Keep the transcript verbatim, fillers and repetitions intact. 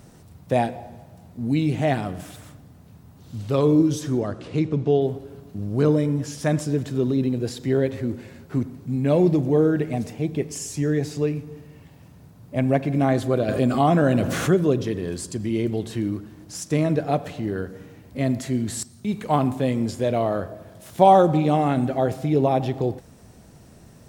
that we have those who are capable, willing, sensitive to the leading of the Spirit, who, who know the Word and take it seriously and recognize what a, an honor and a privilege it is to be able to stand up here and to speak on things that are far beyond our theological,